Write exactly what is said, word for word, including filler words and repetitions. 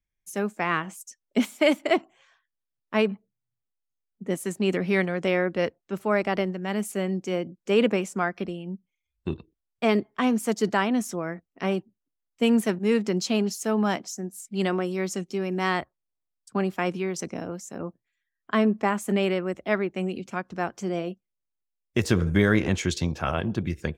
so fast. I this is neither here nor there, but before I got into medicine, did database marketing. Hmm. And I'm such a dinosaur. I things have moved and changed so much since, you know, my years of doing that twenty-five years ago. So I'm fascinated with everything that you talked about today. It's a very interesting time to be thinking